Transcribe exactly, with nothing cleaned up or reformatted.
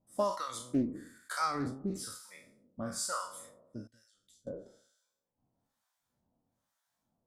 Falcon's beak carries bits of me, myself, the desert head.